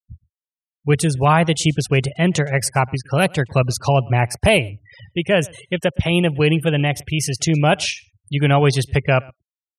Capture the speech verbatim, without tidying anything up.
Which is why the cheapest way to enter Xcopies Collector Club is called Max Payne. Because if the pain of waiting for the next piece is too much, you can always just pick up